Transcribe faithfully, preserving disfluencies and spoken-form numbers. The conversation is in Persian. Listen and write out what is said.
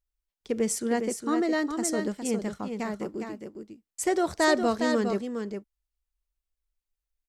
که به صورت, به صورت کاملا تصادفی انتخاب کرده بودی. سه دختر, دختر باقی, باقی مانده بود.